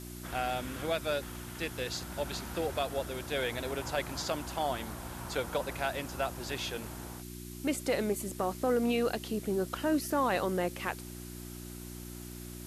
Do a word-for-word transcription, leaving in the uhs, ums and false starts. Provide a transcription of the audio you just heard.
Um, whoever did this obviously thought about what they were doing, and it would have taken some time to have got the cat into that position. Mister and Missus Bartholomew are keeping a close eye on their cat